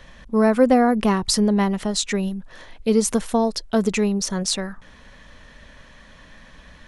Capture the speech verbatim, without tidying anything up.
Wherever there are gaps in the manifest dream, it is the fault of the dream sensor.